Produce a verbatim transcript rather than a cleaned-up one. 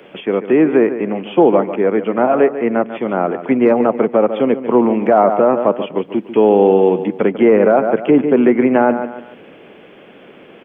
Maceratese e non solo, anche regionale e nazionale, quindi è una preparazione prolungata, fatta soprattutto di preghiera, perché il pellegrinaggio